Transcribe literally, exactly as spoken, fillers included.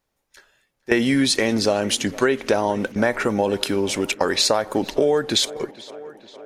They use enzymes to break down macromolecules which are recycled or disposed.